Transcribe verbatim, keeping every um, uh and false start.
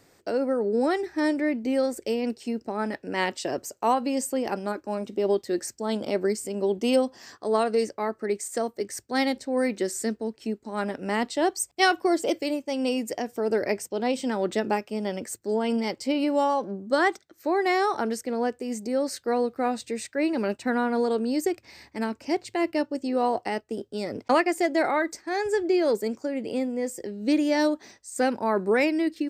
over one hundred deals and coupon matchups. Obviously, I'm not going to be able to explain every single deal. A lot of these are pretty self-explanatory, just simple coupon matchups. Now, of course, if anything needs a further explanation, I will jump back in and explain that to you all. But for now, I'm just going to let these deals scroll across your screen. I'm going to turn on a little music, and I'll catch back up with you all at the end. Now, like I said, there are tons of deals included in this video. Some are brand new coupons